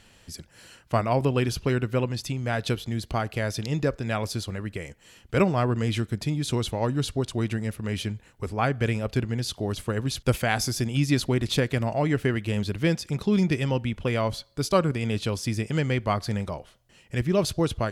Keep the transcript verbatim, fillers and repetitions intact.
Find all the latest player developments, team matchups, news, podcasts, and in-depth analysis on every game. BetOnline remains your continued source for all your sports wagering information with live betting, up-to-the-minute scores for every the fastest and easiest way to check in on all your favorite games and events, including the M L B playoffs, the start of the N H L season, M M A, boxing, and golf. And if you love sports podcasts,